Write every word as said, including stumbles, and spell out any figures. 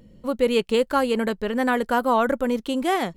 இவ்வளவு பெரிய கேக்கா என்னோட பிறந்த நாளுக்காக ஆர்டர் பண்ணிருக்கீங்க?